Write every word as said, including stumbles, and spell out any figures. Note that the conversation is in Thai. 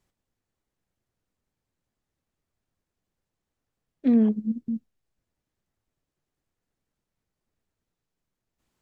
อืม